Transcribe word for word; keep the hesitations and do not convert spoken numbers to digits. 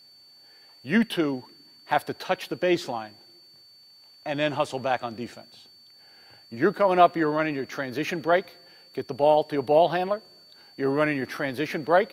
You two have to touch the baseline and then hustle back on defense. You're coming up, you're running your transition break, get the ball to your ball handler. You're running your transition break,